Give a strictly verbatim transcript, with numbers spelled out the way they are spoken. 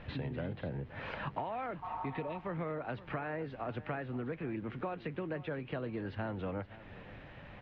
Saint Valentine. Or you could offer her as prize as a prize on the Rickety Wheel, but for God's sake, don't let Jerry Kelly get his hands on her.